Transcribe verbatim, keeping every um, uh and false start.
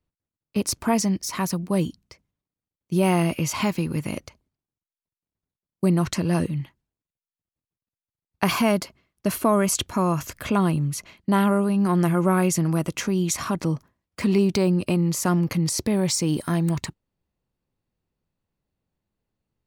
Its presence has a weight. The air is heavy with it. We're not alone. Ahead, the forest path climbs, narrowing on the horizon where the trees huddle, colluding in some conspiracy I'm not a